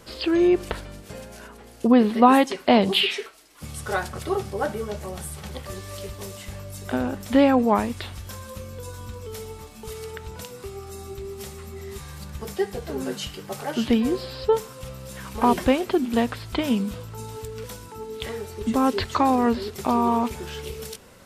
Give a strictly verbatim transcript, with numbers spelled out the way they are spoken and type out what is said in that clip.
strip with white edge. С края которых была белая полоса. Вот они такие получаются. Uh, they are white. Вот это трубочки покрашены. These are painted black stain, but colors are